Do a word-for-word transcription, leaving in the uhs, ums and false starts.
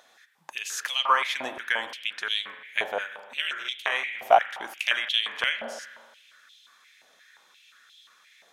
This collaboration that you're going to be doing over here in the U K, in fact, with Kelly Jane Jones.